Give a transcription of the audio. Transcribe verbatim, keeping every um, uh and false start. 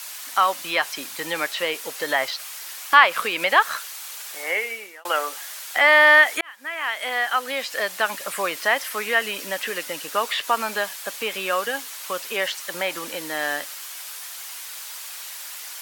Oh, Beati, de nummer twee op de lijst. Hi, goedemiddag. Hey, hallo. Uh, ja, nou ja, uh, allereerst uh, dank voor je tijd. Voor jullie natuurlijk denk ik ook spannende uh, periode. Voor het eerst meedoen in... Uh,